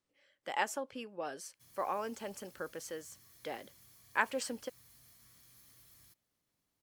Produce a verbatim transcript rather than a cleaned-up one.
The S L P was, for all intents and purposes, dead. After some t-